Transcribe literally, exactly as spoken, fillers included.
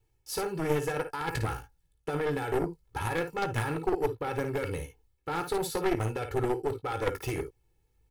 सन् दुई हजार आठमा तमिलनाडु भारतमा धानको उत्पादन गर्ने पाँचौं सबैभन्दा ठूलो उत्पादक थियो।